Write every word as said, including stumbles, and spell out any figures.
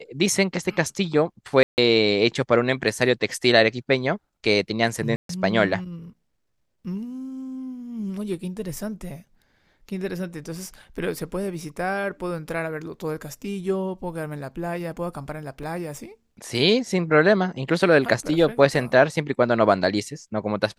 dicen que este castillo fue hecho por un empresario textil arequipeño que tenía ascendencia española. Mm, mm, oye, qué interesante. Qué interesante. Entonces, pero se puede visitar, puedo entrar a verlo todo el castillo, puedo quedarme en la playa, puedo acampar en la playa, ¿sí? Sí, sin problema. Incluso lo del Ah, castillo puedes perfecto. entrar siempre y cuando no vandalices, no como otras